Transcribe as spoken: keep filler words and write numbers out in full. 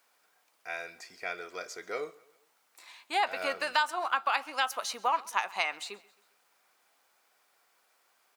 and he kind of lets her go. Yeah, because um, that's all. But I think that's what she wants out of him. She.